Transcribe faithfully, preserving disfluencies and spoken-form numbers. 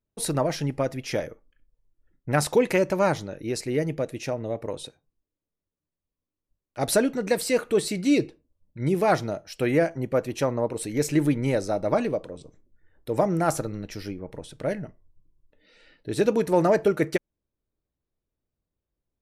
на ваши не поотвечаю. Насколько это важно, если я не поотвечал на вопросы? Абсолютно для всех, кто сидит, не важно, что я не поотвечал на вопросы. Если вы не задавали вопросов, то вам насрано на чужие вопросы, правильно? То есть это будет волновать только тех,